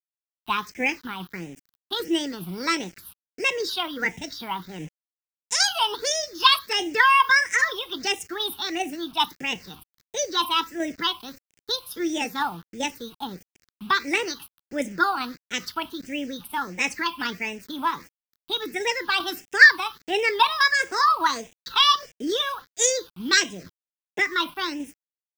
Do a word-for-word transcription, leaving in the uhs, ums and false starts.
That's correct, my friend. His name is Lennox. Let me show you a picture of him. Isn't he just adorable? Oh, you can just squeeze him. Isn't he just precious? He's just absolutely precious. He's two years old. Yes, he is. But Lennox was born at twenty-three weeks old. That's correct, my friends. He was. He was delivered by his father in the middle of a hallway. Can you imagine? But my friends,